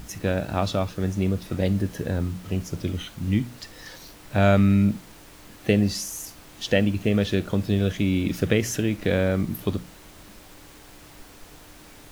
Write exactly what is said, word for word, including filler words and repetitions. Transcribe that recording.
anschaffen, wenn es niemand verwendet, ähm, bringt es natürlich nichts. Ähm, dann ist das ständige Thema ist eine kontinuierliche Verbesserung ähm, von der